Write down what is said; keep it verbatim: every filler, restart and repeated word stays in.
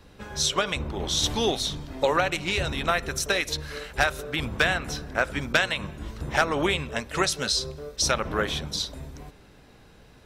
Swimming pools, schools, already here in the United States have been banned, have been banning Halloween and Christmas celebrations.